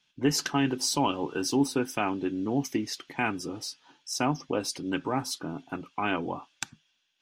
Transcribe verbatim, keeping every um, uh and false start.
This kind of soil is also found in northeast Kansas, southwest Nebraska, and Iowa.